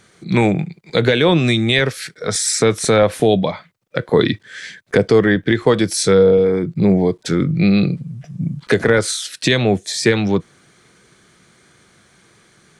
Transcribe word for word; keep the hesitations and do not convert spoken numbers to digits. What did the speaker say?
ну, оголенный нерв социофоба такой, который приходится, ну, вот, как раз в тему всем вот